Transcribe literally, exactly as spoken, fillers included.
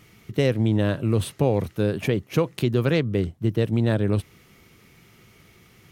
determina lo sport, cioè ciò che dovrebbe determinare lo sport